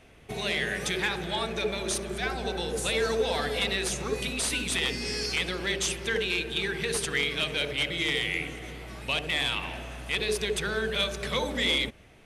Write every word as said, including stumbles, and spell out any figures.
Player to have won the Most Valuable Player Award in his rookie season in the rich thirty-eight year history of the P B A. But now, it is the turn of Kobe